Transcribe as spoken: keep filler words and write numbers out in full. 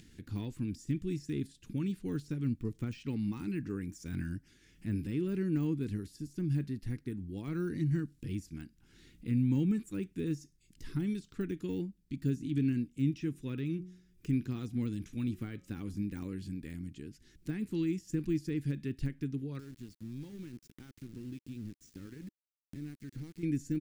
A call from SimpliSafe's twenty-four seven professional monitoring center, and they let her know that her system had detected water in her basement. In moments like this, time is critical because even an inch of flooding can cause more than twenty-five thousand dollars in damages. Thankfully, SimpliSafe had detected the water just moments after the leaking had started, and after talking to